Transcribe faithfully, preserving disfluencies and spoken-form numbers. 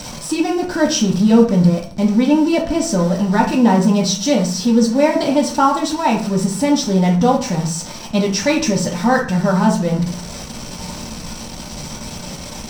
Seizing the kerchief, he opened it, and reading the epistle and recognizing its gist, he was aware that his father's wife was essentially an adulteress and a traitress at heart to her husband.